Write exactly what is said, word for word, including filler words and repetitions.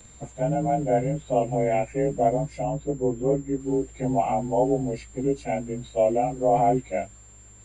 رفتن من در این سالهای اخیر برام شانس بزرگی بود که معما و مشکل چندین ساله‌ام را حل کرد.